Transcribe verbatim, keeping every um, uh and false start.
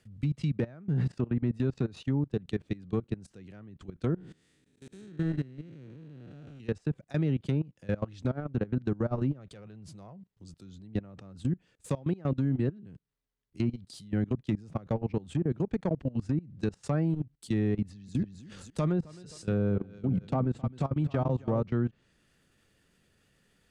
B T B A M sur les médias sociaux tels que Facebook, Instagram et Twitter. Récif américain, euh, originaire de la ville de Raleigh, en Caroline du Nord, aux États-Unis, bien entendu, formé en deux mille et qui est un groupe qui existe encore aujourd'hui. Le groupe est composé de cinq euh, individus. Thomas, euh, oui, Thomas, Tommy Giles Rogers,